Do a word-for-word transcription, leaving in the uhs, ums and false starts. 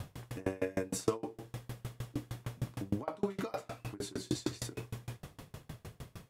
And so what do we got with such a system?